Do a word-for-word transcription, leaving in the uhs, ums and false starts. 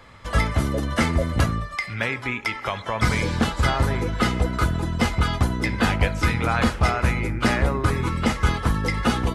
Maybe it come from Italy, and I can sing like Farinelli.